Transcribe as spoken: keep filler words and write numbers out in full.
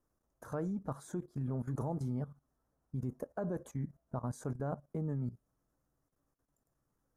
Trahi par ceux qui l'ont vu grandir, il est abattu par un soldat ennemi.